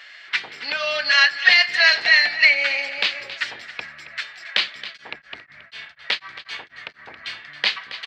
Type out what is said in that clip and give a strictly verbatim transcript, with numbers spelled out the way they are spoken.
No, not better than this.